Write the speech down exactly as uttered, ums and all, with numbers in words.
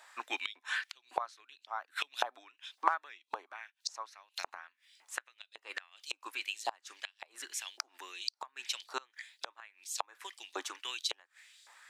của mình thông qua số điện thoại không hai bốn ba bảy bảy ba sáu sáu tám tám. Dạ vâng ạ, bên cạnh đó thì quý vị thính giả chúng ta hãy giữ sóng cùng với Quang Minh Trọng Khương, đồng hành sáu mươi phút cùng với chúng tôi trên là